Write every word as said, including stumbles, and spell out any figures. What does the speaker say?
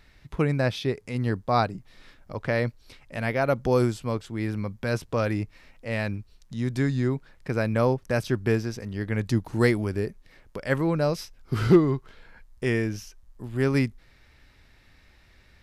putting that shit in your body, okay? And I got a boy who smokes weed. He's my best buddy, and you do you, because I know that's your business and you're gonna do great with it. But everyone else who is really